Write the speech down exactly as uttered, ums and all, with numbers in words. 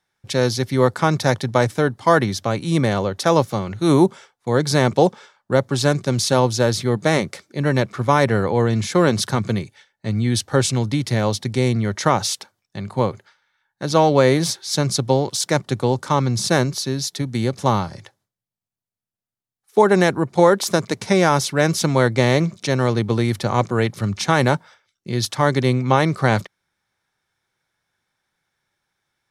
such as if you are contacted by third parties by email or telephone who, for example, represent themselves as your bank, internet provider, or insurance company, and use personal details to gain your trust." End quote. As always, sensible, skeptical common sense is to be applied. Fortinet reports that the Chaos ransomware gang, generally believed to operate from China, is targeting Minecraft